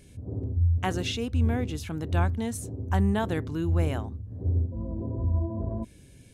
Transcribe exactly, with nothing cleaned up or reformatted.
As a shape emerges from the darkness, another blue whale.